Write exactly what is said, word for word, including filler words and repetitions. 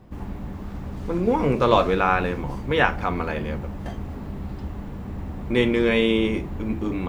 มันง่วงตลอดเวลาเลยหมอไม่อยากทำอะไรเลยแบบเหนื่อยๆอึมๆ